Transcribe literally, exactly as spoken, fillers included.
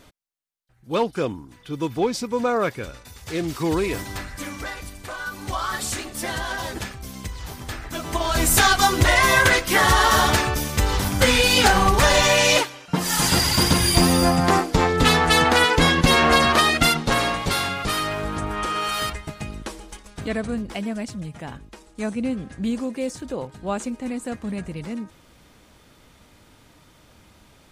Welcome to the Voice of America in Korean. Direct from Washington, the Voice of America, V O A. 여러분 안녕하십니까? 여기는 미국의 수도 워싱턴에서 보내드리는